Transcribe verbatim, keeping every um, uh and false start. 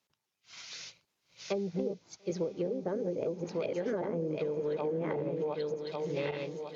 And this is what you've done with it, is what you're not angels and angels, man.